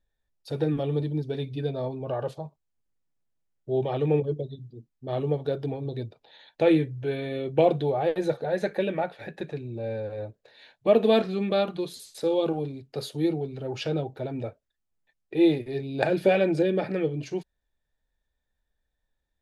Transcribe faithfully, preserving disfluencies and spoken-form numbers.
تصدق المعلومة دي بالنسبة لي جديدة، أنا أول مرة أعرفها. ومعلومة مهمة جدا، معلومة بجد مهمة جدا. طيب آه، برضو عايز أك- عايز أتكلم معاك في حتة ال آه، برضو برضو برضو الصور والتصوير والروشنة والكلام ده. إيه ال- هل فعلا زي ما إحنا ما بنشوف